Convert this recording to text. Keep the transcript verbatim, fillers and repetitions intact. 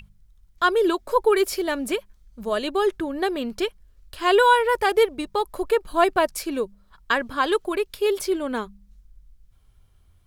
আমি লক্ষ্য করেছিলাম যে ভলিবল টুর্নামেন্টে খেলোয়াড়রা তাদের বিপক্ষকে ভয় পাচ্ছিল আর ভালো করে খেলছিল না।